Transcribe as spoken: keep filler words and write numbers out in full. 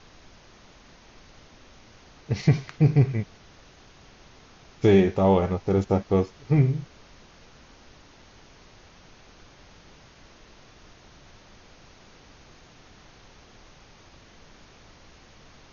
Sí, está bueno hacer estas cosas.